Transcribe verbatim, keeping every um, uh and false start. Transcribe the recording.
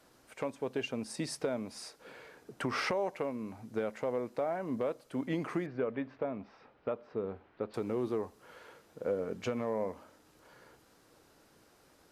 transportation systems to shorten their travel time, but to increase their distance. That's, uh, that's another uh, general